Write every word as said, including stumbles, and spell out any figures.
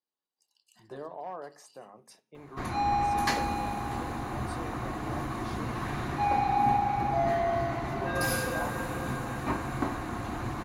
There are extant ingredients in